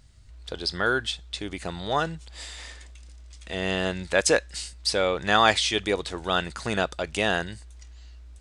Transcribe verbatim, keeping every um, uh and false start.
So just merge, two become one, and that's it. So now I should be able to run cleanup again